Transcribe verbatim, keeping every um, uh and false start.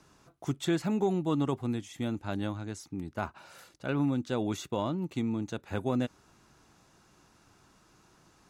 구칠삼공 번으로 보내주시면 반영하겠습니다. 짧은 문자 오십 원, 긴 문자 백 원에